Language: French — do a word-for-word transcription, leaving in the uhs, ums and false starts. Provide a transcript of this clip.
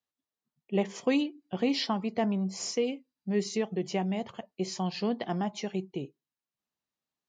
Les fruits, riches en vitamine C, mesurent de diamètre et sont jaunes à maturité.